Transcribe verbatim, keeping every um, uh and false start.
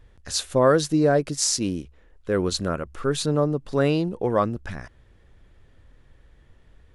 As far as the eye could see, there was not a person on the plain or on the path.